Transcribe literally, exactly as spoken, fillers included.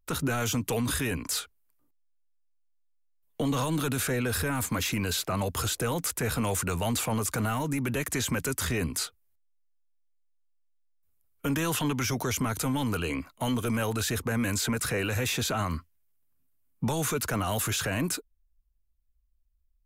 dertigduizend ton grind. Onder andere de vele graafmachines staan opgesteld tegenover de wand van het kanaal die bedekt is met het grind. Een deel van de bezoekers maakt een wandeling, anderen melden zich bij mensen met gele hesjes aan. Boven het kanaal verschijnt